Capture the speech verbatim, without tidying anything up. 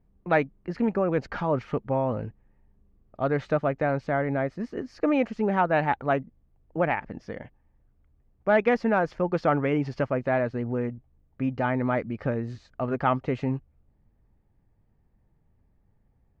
like, it's going to be going against college football and other stuff like that on Saturday nights. It's, it's going to be interesting how that, ha- like, what happens there. But I guess they're not as focused on ratings and stuff like that as they would be Dynamite because of the competition.